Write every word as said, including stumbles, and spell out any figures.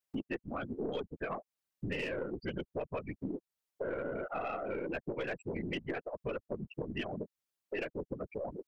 qui était moins gros, et cetera. Mais euh, je ne crois pas du tout euh, à euh, la corrélation immédiate entre la production de viande et la consommation en eau.